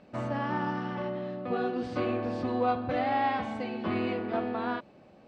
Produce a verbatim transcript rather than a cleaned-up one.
Quando sinto sua pressa em vir me amar.